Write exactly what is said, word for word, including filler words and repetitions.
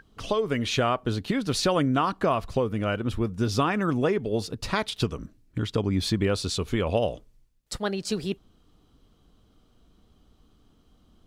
clothing shop is accused of selling knockoff clothing items with designer labels attached to them. Here's WCBS's Sophia Hall. twenty-two heat.